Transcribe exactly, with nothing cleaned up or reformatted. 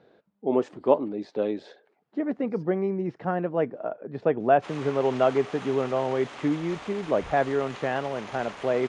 almost forgotten these days. Do you ever think of bringing these kind of like, uh, just like lessons and little nuggets that you learned on the way to YouTube? Like have your own channel and kind of play